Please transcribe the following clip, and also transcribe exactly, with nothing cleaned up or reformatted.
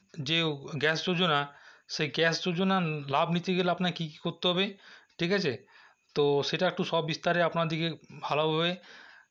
যে গ্যাস যোজনা, সেই গ্যাস যোজনার লাভ নিতে গেলে আপনাকে কী কী করতে হবে, ঠিক আছে? তো সেটা একটু সব বিস্তারে আপনাদেরকে ভালোভাবে